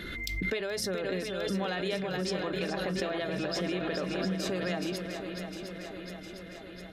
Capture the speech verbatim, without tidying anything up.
Pero eso, pero eso, eso molaría que molaría porque la gente vaya a ver la serie, pero soy realista.